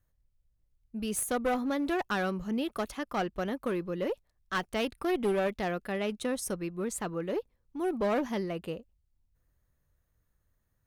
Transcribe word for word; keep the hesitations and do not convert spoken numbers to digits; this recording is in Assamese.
বিশ্বব্ৰহ্মাণ্ডৰ আৰম্ভণিৰ কথা কল্পনা কৰিবলৈ আটাইতকৈ দূৰৰ তাৰকাৰাজ্যৰ ছবিবোৰ চাবলৈ মোৰ বৰ ভাল লাগে।